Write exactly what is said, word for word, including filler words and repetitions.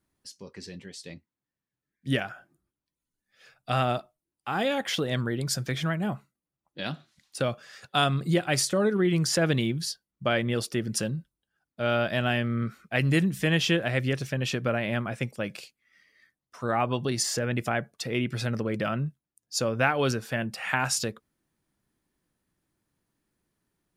this book is interesting. Yeah. Uh, I actually am reading some fiction right now. Yeah. So, um, yeah, I started reading Seven Eves by Neal Stephenson. Uh, and I'm, I didn't finish it. I have yet to finish it, but I am, I think like probably seventy-five to eighty percent of the way done. So that was a fantastic